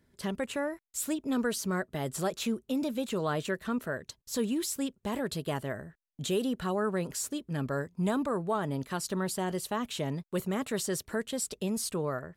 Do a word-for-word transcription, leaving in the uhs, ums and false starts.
temperature? Sleep Number Smart Beds let you individualize your comfort so you sleep better together. J D Power ranks Sleep Number number one in customer satisfaction with mattresses purchased in-store.